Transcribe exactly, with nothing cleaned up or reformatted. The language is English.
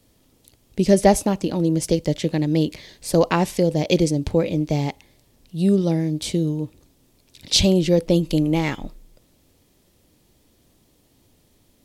because that's not the only mistake that you're going to make. So I feel that it is important that you learn to change your thinking now.